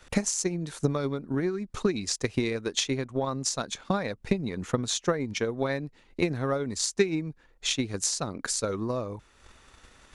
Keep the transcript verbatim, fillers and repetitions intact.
Tess seemed for the moment really pleased to hear that she had won such high opinion from a stranger when, in her own esteem, she had sunk so low.